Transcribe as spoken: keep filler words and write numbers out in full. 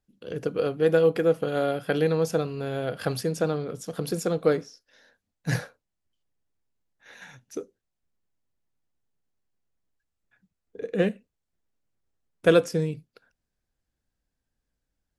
تبقى بعيدة أوي كده، فخلينا مثلا آه، خمسين سنة. خمسين سنة كويس. إيه؟ ثلاث سنين.